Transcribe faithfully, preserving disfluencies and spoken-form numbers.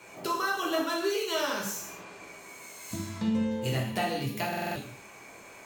¡Tomamos las Malvinas! Era tal el escándalo